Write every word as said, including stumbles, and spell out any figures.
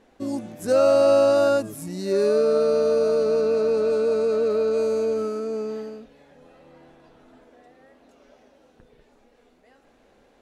de Dieu.